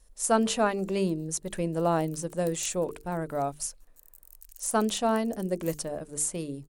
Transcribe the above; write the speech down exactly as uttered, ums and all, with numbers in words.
Sunshine gleams between the lines of those short paragraphs. Sunshine and the glitter of the sea.